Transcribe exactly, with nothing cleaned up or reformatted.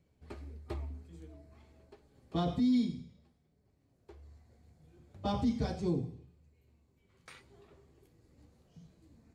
Papi. Papi Kadjo.